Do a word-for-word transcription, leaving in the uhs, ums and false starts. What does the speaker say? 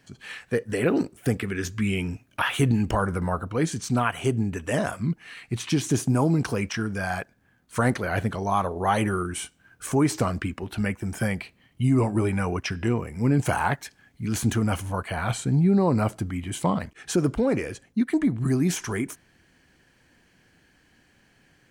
They, they don't think of it as being a hidden part of the marketplace. It's not hidden to them. It's just this nomenclature that, frankly, I think a lot of writers foist on people to make them think you don't really know what you're doing. When in fact, you listen to enough of our casts and you know enough to be just fine. So the point is, you can be really straight.